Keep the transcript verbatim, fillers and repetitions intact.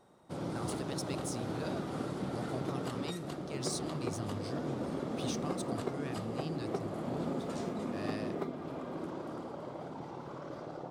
dans cette perspective-là, on comprend quand même quels sont les enjeux. Puis je pense qu'on peut amener notre input euh,